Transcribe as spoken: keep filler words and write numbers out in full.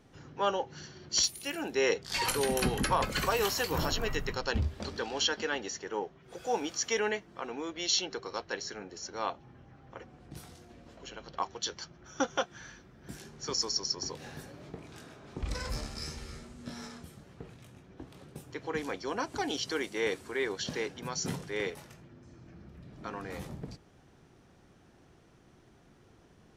まあ、あの知ってるんで、えっとまあ、バイオセブン初めてって方にとっては申し訳ないんですけど、ここを見つけるね、あのムービーシーンとかがあったりするんですが、あれここじゃなかった、あ、こっちだったそうそうそうそうそう。でこれ今夜中に一人でプレイをしていますので、あのね